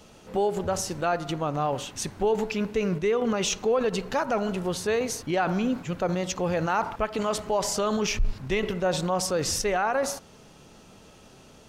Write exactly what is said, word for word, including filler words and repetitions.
Povo da cidade de Manaus, esse povo que entendeu na escolha de cada um de vocês e a mim, juntamente com o Renato, para que nós possamos, dentro das nossas searas,